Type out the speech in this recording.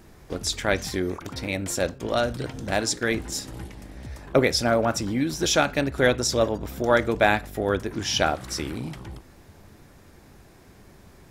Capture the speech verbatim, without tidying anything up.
Let's try to obtain said blood. That is great. Okay, so now I want to use the shotgun to clear out this level before I go back for the Ushabti.